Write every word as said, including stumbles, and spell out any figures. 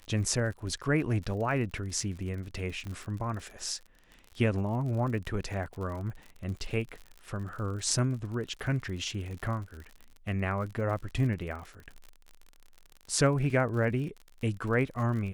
Genseric was greatly delighted to receive the invitation from Boniface. He had long wanted to attack Rome and take from her some of the rich countries she had conquered, and now a good opportunity offered. So he got ready a great army